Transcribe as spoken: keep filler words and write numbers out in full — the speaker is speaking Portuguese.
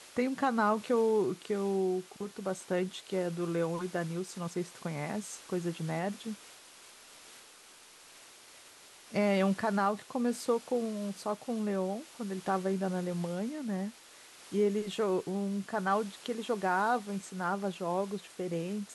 Tem um canal que eu, que eu curto bastante, que é do Leon e da Nilce, não sei se tu conhece, Coisa de Nerd. É, é um canal que começou com, só com o Leon, quando ele estava ainda na Alemanha, né? E ele, jo- um canal de que ele jogava, ensinava jogos diferentes.